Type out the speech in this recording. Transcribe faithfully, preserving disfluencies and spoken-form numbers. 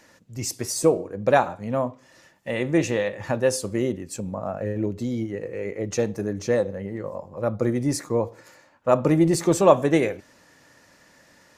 di spessore, bravi, no? E invece adesso vedi, insomma, Elodie e, e gente del genere che io rabbrividisco, rabbrividisco solo a vedere.